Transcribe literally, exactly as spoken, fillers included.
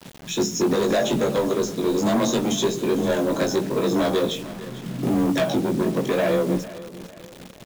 wszyscy delegaci na kongres, których znam osobiście, z którymi miałem okazję porozmawiać, taki wybór popierają.